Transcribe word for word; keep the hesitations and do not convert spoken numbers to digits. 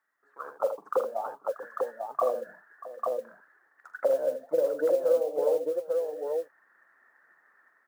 That's what's going on. That's what's going on. Um, um, and, you know, in the apparel world, in the apparel world,